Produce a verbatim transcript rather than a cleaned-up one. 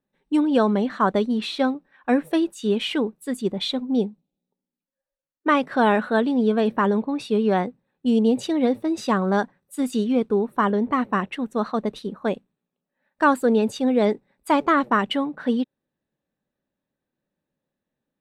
拥有美好的一生，而非结束自己的生命。迈克尔和另一位法轮功学员与年轻人分享了自己阅读法轮大法著作后的体会，告诉年轻人在大法中可以